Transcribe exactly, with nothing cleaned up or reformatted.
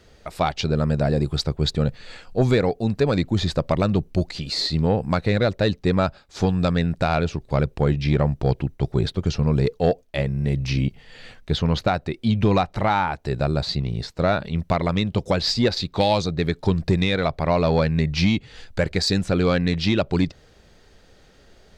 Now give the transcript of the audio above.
la faccia della medaglia di questa questione, ovvero un tema di cui si sta parlando pochissimo, ma che in realtà è il tema fondamentale sul quale poi gira un po' tutto questo, che sono le O N G, che sono state idolatrate dalla sinistra. In Parlamento qualsiasi cosa deve contenere la parola O N G, perché senza le O N G la politica